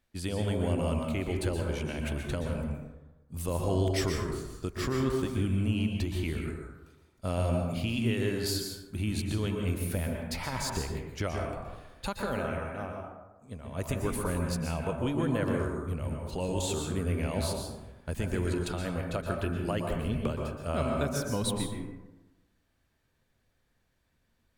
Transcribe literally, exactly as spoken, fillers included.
He's the only one on cable television actually telling the whole truth, the truth that you need to hear. Um, he is, he's doing a fantastic job. Tucker and I are not, you know, I think we're friends now, but we were never, you know, close or anything else. I think there was a time when Tucker didn't like me, but... Um, no, that's most people.